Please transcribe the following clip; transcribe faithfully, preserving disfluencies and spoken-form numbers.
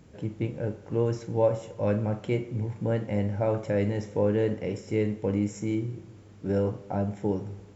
keeping a close watch on market movement and how China's foreign exchange policy will unfold